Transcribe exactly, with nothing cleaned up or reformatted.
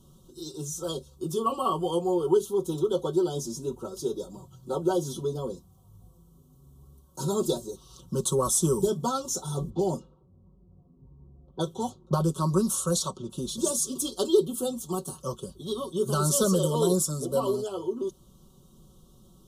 It's like it's no more more wishful things. What the quadrilla lines is in the crowd say the amount. Now lines is going away. The banks are gone. But they can bring fresh applications. Yes, it is a different matter. Okay. You, you can say, say oh, license